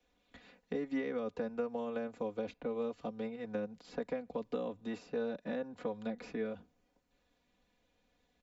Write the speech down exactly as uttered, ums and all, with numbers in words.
A V A will tender more land for vegetable farming in the second quarter of this year and from next year.